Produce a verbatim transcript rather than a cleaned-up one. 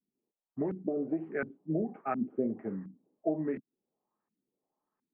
Muss man sich erst Mut antrinken, um mich